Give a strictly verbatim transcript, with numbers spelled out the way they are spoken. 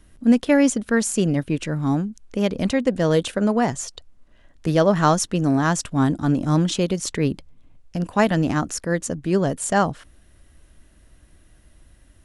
When the Careys had first seen their future home, they had entered the village from the west, the yellow house being the last one on the elm-shaded street, and quite on the outskirts of Beulah itself.